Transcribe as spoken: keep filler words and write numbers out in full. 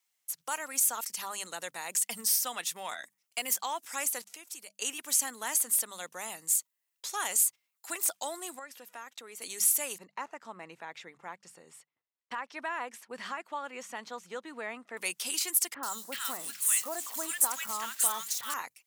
buttery soft Italian leather bags, and so much more. And is all priced at fifty to eighty percent less than similar brands. Plus, Quince only works with factories that use safe and ethical manufacturing practices. Pack your bags with high-quality essentials you'll be wearing for vacations to come with Quince. Go to quince dot com slash pack